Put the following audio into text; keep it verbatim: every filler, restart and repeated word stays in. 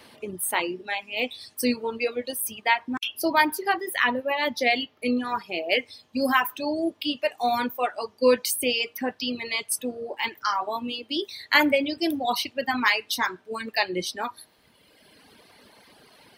inside my hair, so you won't be able to see that much. So once you have this aloe vera gel in your hair, you have to keep it on for a good, say, thirty minutes to an hour maybe, and then you can wash it with a mild shampoo and conditioner.